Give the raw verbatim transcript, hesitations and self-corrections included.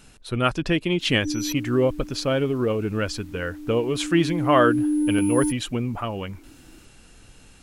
So not to take any chances, he drew up at the side of the road and rested there, though it was freezing hard and a northeast wind howling.